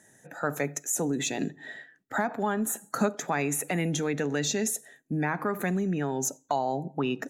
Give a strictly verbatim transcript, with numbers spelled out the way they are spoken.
perfect solution. Prep once, cook twice, and enjoy delicious, macro-friendly meals all week